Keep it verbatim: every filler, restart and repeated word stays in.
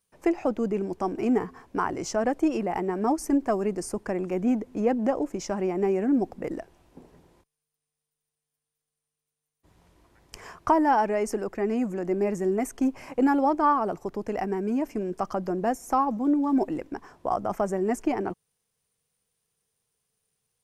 في الحدود المطمئنة، مع الإشارة إلى أن موسم توريد السكر الجديد يبدأ في شهر يناير المقبل. قال الرئيس الأوكراني فلوديمير زيلينسكي إن الوضع على الخطوط الأمامية في منطقة دونباس صعب ومؤلم، وأضاف زيلينسكي أن